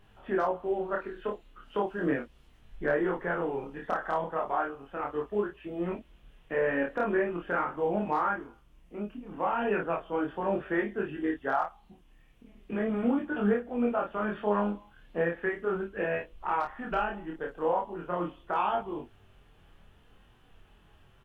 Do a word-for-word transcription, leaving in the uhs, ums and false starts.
tirar o povo daquele so, sofrimento. E aí eu quero destacar o trabalho do senador Portinho, é, também do senador Romário, em que várias ações foram feitas de imediato, e muitas recomendações foram é, feitas é, à cidade de Petrópolis, ao Estado